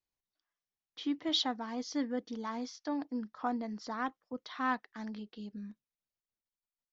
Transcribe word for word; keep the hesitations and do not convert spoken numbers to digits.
Typischerweise wird die Leistung in Kondensat pro Tag angegeben.